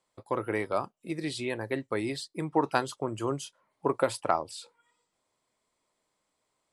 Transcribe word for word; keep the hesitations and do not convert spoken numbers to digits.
La cort grega i dirigí en aquell país importants conjunts orquestrals.